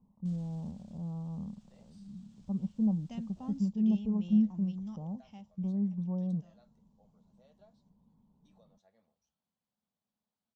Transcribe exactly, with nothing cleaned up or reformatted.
Tam ještě navíc, jako všechny ty nepilotní funkce byly zdvojeny.